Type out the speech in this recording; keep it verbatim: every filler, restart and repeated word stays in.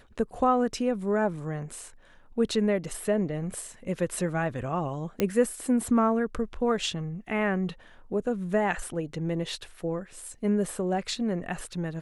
the quality of reverence, which in their descendants, if it survive at all, exists in smaller proportion and with a vastly diminished force in the selection and estimate of